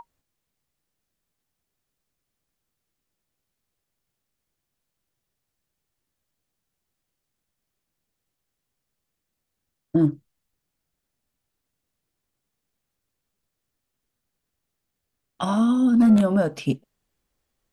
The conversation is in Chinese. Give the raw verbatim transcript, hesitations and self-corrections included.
嗯哦，那你有没有提？